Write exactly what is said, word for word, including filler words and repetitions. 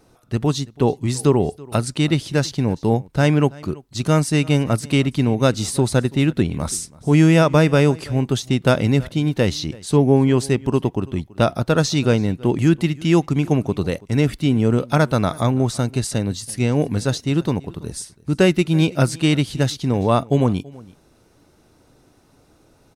デポジット、ウィズドロー、預け入れ引き出し機能とタイムロック、時間制限預け入れ機能が実装されているといいます。保有や売買を基本としていた エヌエフティー に対し、総合運用性プロトコルといった新しい概念とユーティリティを組み込むことで、エヌエフティー による新たな暗号資産決済の実現を目指しているとのことです。具体的に預け入れ引き出し機能は主に